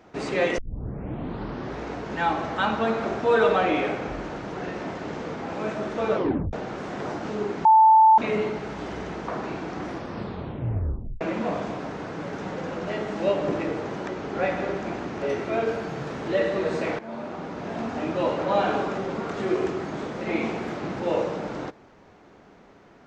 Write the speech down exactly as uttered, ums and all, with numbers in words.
Now, I'm going to follow Maria. I'm going to follow her. Let's walk with it. Right foot first, left foot second. And go. One, two, three, four.